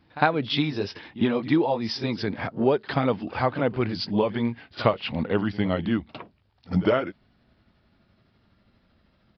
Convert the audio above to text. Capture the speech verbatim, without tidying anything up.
How would Jesus, you know, do all these things, and what kind of, how can I put his loving touch on everything I do? And that